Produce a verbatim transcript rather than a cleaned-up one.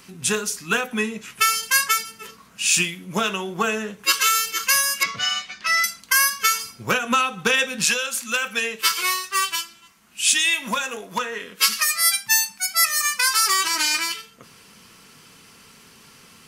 just left me. She went away. Well, my baby just left me. She went away.